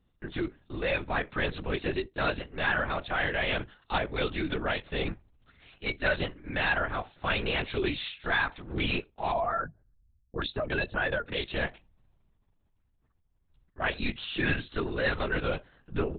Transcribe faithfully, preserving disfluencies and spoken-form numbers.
to live by principle. He says, it doesn't matter how tired I am, I will do the right thing. It doesn't matter how financially strapped we are, we're still going to tithe our paycheck. Right? You choose to live under the, the